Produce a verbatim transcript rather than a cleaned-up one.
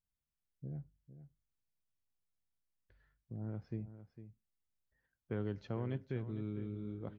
Mira, mira. Bueno, así. Pero que el chabón este, el